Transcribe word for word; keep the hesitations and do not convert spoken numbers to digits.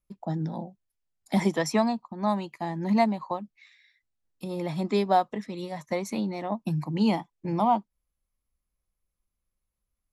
cuando la situación económica no es la mejor, eh, la gente va a preferir gastar ese dinero en comida, no va